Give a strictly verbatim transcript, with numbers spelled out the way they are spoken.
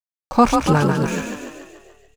Kortlagður.